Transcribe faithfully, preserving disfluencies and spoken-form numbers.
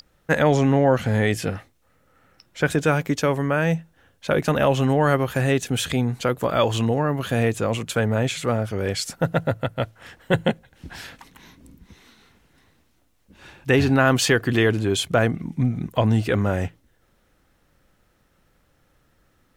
Elsenor geheten. Zegt dit eigenlijk iets over mij? Zou ik dan Elsenor hebben geheten misschien? Zou ik wel Elsenor hebben geheten als er twee meisjes waren geweest? Deze naam circuleerde dus bij Aniek en mij.